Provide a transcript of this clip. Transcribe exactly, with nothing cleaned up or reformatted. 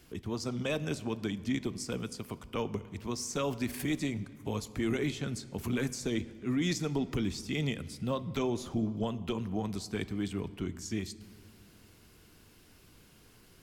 It was a madness what they did on seventh of October. It was self-defeating for aspirations of, let's say, reasonable Palestinians, not those who want, don't want the State of Israel to exist.